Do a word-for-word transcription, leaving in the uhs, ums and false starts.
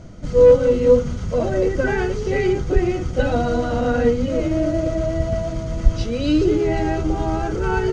Ой, та ще й питає, чи є мораль